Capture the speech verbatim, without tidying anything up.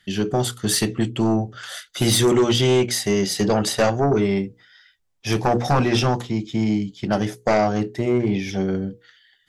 Je pense que c'est plutôt physiologique, c'est c'est dans le cerveau et je comprends les gens qui qui qui n'arrivent pas à arrêter et je